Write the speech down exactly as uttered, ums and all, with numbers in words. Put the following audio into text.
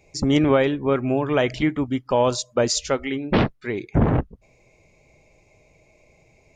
meanwhile, were more likely to be caused by struggling prey.